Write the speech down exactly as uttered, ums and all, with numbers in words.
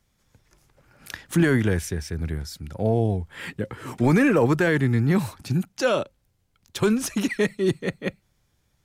플리어 이글레시아스의 노래였습니다. 오, 야, 오늘 러브 다이어리는요 진짜 전 세계에